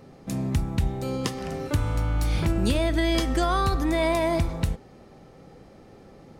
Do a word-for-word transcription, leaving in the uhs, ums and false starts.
Niewygodne